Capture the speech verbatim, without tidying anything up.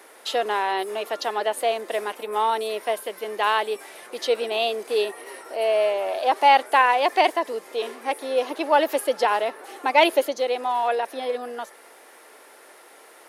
Noi facciamo da sempre matrimoni, feste aziendali, ricevimenti, eh, è, aperta, è aperta a tutti, a chi, a chi vuole festeggiare. Magari festeggeremo la fine di un nostro